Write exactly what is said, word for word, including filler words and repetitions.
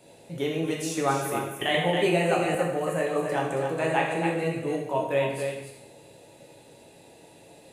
Gaming with Shivanshi. I hope कि guys आपने सब बहुत सारे लोग जानते हो। तो गाइस एक्चुअली मैंने दो कॉपीराइट